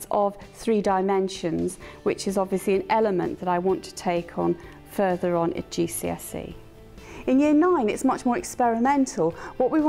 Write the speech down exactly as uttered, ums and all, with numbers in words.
of three dimensions, which is obviously an element that I want to take on further on at G C S E. In year nine, it's much more experimental. What we